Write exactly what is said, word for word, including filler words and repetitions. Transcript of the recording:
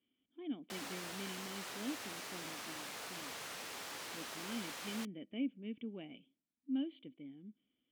I don't think there are many mice left in Flutterby's class. It's my opinion that they've moved away, most of them.